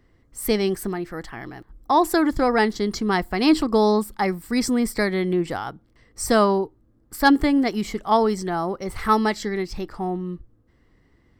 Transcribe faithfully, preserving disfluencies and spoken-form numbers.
saving some money for retirement. Also, to throw a wrench into my financial goals, I've recently started a new job. So something that you should always know is how much you're going to take home